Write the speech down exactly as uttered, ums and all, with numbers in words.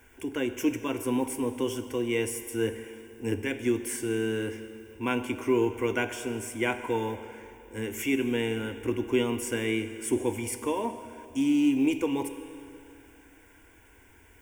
Tutaj czuć bardzo mocno to, że to jest debiut Monkey Crew Productions jako firmy produkującej słuchowisko i mi to mocno